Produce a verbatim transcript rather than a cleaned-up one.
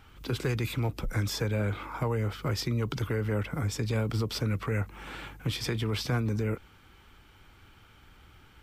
This lady came up and said, uh, how are you? I seen you up at the graveyard. I said, yeah, I was up saying a prayer. And she said, you were standing there.